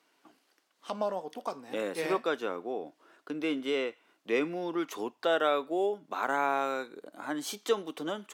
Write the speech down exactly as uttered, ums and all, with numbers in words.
한마루하고 똑같네. 네, 새벽까지 예. 하고 근데 이제 뇌물을 줬다라고 말한 시점부터는